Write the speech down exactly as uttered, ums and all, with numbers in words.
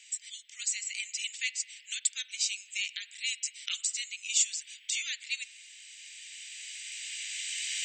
whole process, and in fact not publishing the agreed outstanding issues. Do you agree with